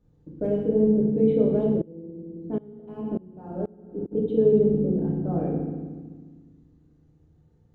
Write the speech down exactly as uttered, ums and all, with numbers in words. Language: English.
The president's official residence, Saint Athens Palace, is situated in Azores.